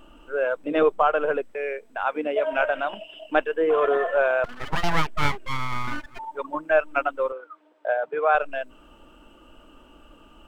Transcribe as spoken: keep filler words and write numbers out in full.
நினைவு பாடல்களுக்கு அபிநயம், நடனம், மற்றது ஒரு முன்னர் நடந்த ஒரு விவாரண